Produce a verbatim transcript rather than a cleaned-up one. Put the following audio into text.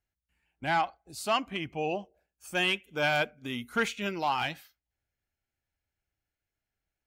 Now, some people think that the Christian life